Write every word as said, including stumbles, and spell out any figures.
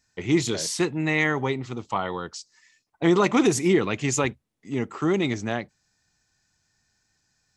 He's just okay. sitting there waiting for the fireworks. I mean, like with his ear, like he's like, you know, crooning his neck.